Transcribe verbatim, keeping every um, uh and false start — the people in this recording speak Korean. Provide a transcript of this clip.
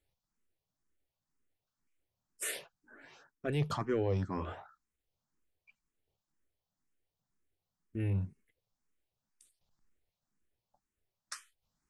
아니, 가벼워, 이거. 음,